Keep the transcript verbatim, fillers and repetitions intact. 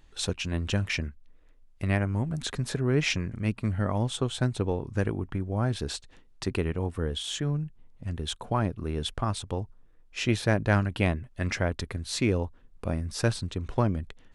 such an injunction, and at a moment's consideration making her also sensible that it would be wisest to get it over as soon and as quietly as possible, she sat down again and tried to conceal, by incessant employment,